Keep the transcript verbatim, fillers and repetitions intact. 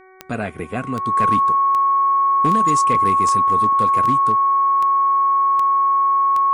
para agregarlo a tu carrito. Una vez que agregues el producto al carrito,